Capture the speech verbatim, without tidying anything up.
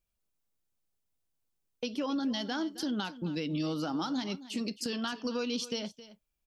Peki ona neden tırnaklı deniyor o zaman? Hani çünkü tırnaklı böyle işte